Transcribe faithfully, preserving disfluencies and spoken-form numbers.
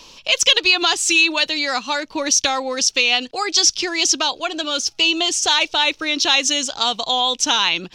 It's going to be a must-see whether you're a hardcore Star Wars fan or just curious about one of the most famous sci-fi franchises of all time.